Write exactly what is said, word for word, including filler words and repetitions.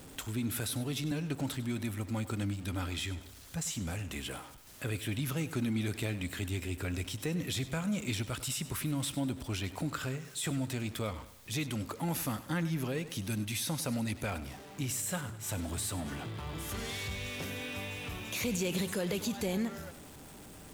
Trouver une façon originale de contribuer au développement économique de ma région. Pas si mal déjà. Avec le livret économie locale du Crédit Agricole d'Aquitaine, j'épargne et je participe au financement de projets concrets sur mon territoire. J'ai donc enfin un livret qui donne du sens à mon épargne. Et ça, ça me ressemble. Crédit Agricole d'Aquitaine,